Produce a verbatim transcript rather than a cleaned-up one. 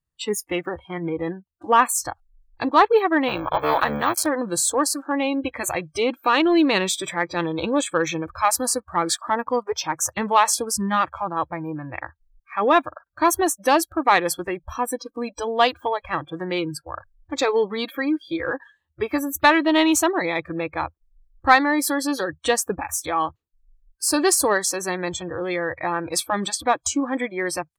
his favorite handmaiden, Vlasta. I'm glad we have her name, although I'm not certain of the source of her name because I did finally manage to track down an English version of Cosmas of Prague's Chronicle of the Czechs, and Vlasta was not called out by name in there. However, Cosmas does provide us with a positively delightful account of the Maiden's War, which I will read for you here, because it's better than any summary I could make up. Primary sources are just the best, y'all. So this source, as I mentioned earlier, um, is from just about two hundred years